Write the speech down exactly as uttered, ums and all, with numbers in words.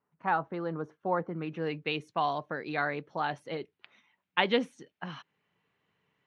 Kyle Freeland was fourth in Major League Baseball for E R A plus. It, I just, uh,